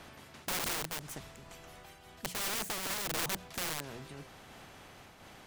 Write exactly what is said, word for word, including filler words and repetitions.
बन सकती थी। किशोरी समय में बहुत जो